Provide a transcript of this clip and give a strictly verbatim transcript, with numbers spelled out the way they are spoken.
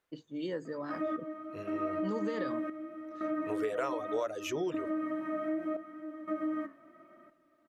dias, eu acho, hum. no verão. No verão, agora, julho?